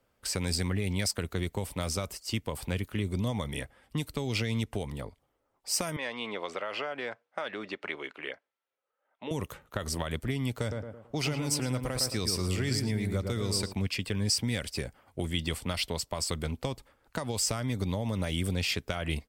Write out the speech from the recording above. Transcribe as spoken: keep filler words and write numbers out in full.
На Земле несколько веков назад типов нарекли гномами, никто уже и не помнил. Сами они не возражали, а люди привыкли. Мурк, как звали пленника, уже мысленно простился с жизнью и готовился к мучительной смерти, увидев, на что способен тот, кого сами гномы наивно считали